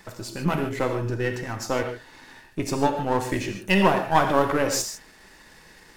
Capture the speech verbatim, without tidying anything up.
have to spend money to travel into their town. So it's a lot more efficient. Anyway, I digress.